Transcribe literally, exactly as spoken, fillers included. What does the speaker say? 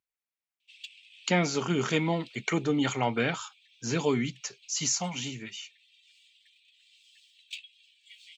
quinze rue Raymond et Clodomir Lambert, zéro huit, six cents Givet.